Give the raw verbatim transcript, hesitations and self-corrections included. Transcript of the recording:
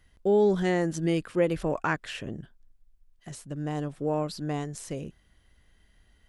All hands make ready for action, as the man of war's men say.